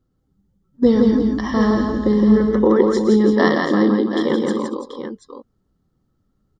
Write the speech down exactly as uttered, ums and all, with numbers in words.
There have been reports the event might be cancelled.